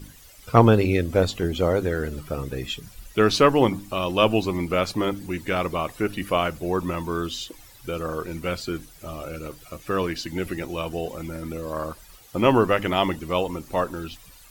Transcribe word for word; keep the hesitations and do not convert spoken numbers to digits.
How many investors are there in the foundation? There are several uh, levels of investment. We've got about fifty-five board members that are invested uh, at a, a fairly significant level, and then there are a number of economic development partners